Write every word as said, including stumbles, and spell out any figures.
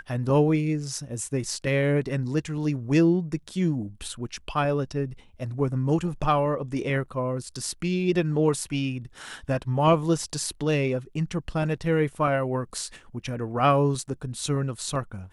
And always, as they stared and literally willed the cubes which piloted and were the motive power of the air cars to speed and more speed, that marvelous display of interplanetary fireworks which had aroused the concern of Sarka